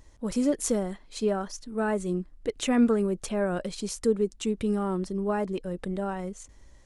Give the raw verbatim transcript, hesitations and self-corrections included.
"What is it, sir?" she asked, rising, but trembling with terror as she stood with drooping arms and widely opened eyes.